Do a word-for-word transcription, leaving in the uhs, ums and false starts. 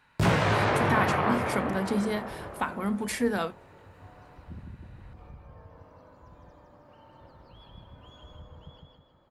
就大肠什么的这些法国人不吃的。